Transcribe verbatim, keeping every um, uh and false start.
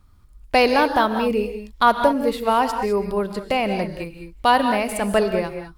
ਪਹਿਲਾਂ ਤਾਂ ਮੇਰੇ ਆਤਮ-ਵਿਸ਼ਵਾਸ ਦਿਓ ਬੁਰਜ ਢਹਿਣ ਲੱਗੇ, ਪਰ ਮੈਂ ਸੰਭਲ ਗਿਆ.